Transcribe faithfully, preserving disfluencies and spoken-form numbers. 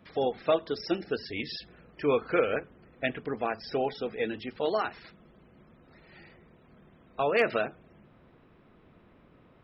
for photosynthesis to occur and to provide source of energy for life. However,